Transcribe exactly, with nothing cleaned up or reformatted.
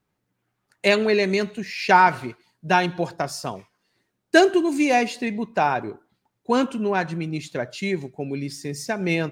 é um elemento chave da importação. Tanto no viés tributário quanto no administrativo, como licenciamento,